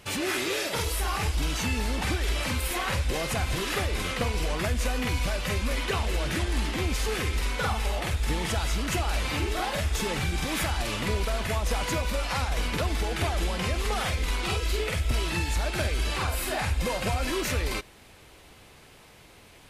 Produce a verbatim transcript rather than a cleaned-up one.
竹林，有心无愧。我在回味灯火阑珊，你太妩媚，让我拥你入睡。大红留下情在，却已不在。牡丹花下这份爱，能否伴我年迈？不你才美，落花流水。